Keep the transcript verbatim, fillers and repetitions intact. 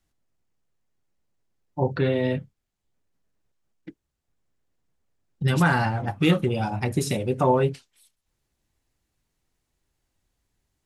Ok, nếu mà bạn biết thì ờ, hãy chia sẻ với tôi.